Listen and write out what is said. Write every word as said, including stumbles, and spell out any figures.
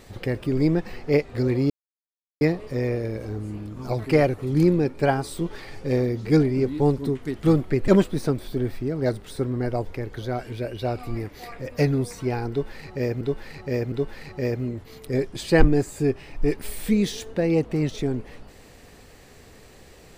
Albuquerque e Lima é galeria Uh, Albuquerque Lima traço uh, galeria ponto pt. É uma exposição de fotografia, aliás o professor Mamed Albuquerque já, já, já tinha uh, anunciado, uh, uh, uh, uh, chama-se uh, Fish Pay Attention